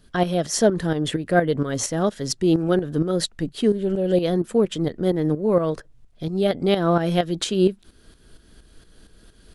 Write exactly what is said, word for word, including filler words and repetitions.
I have sometimes regarded myself as being one of the most peculiarly unfortunate men in the world, and yet now I have achieved